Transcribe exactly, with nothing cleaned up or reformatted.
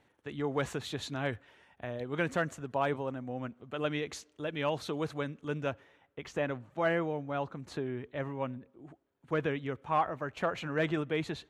that you're with us just now. Uh, we're going to turn to the Bible in a moment, but let me ex- let me also, with Win- Linda, extend a very warm welcome to everyone, whether you're part of our church on a regular basis